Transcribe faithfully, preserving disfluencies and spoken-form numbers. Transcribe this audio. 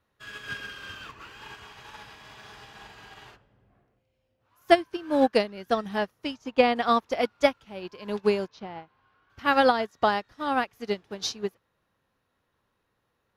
Sophie Morgan is on her feet again after a decade in a wheelchair, paralysed by a car accident when she was